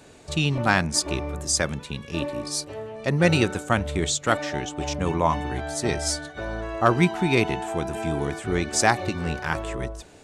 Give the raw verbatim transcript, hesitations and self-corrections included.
teen landscape of the seventeen eighties, and many of the frontier structures which no longer exist, are recreated for the viewer through exactingly accurate